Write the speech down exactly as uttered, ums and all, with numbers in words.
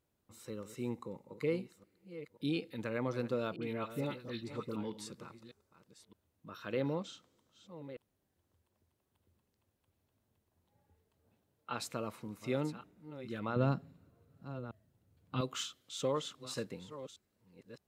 cero cinco, ok, y entraremos dentro de la primera opción, el Hotel Mode Setup. Bajaremos hasta la función llamada Aux Source Setting.